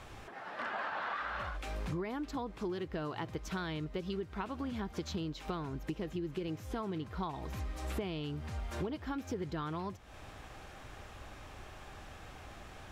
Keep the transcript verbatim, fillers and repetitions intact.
Graham told Politico at the time that he would probably have to change phones because he was getting so many calls, saying, "When it comes to the Donald,